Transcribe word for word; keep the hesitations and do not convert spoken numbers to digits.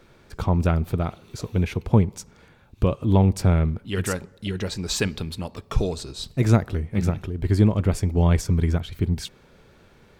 to calm down for that sort of initial point. But long term, you're address- you're addressing the symptoms, not the causes. Exactly, exactly, mm-hmm. because you're not addressing why somebody's actually feeling distressed.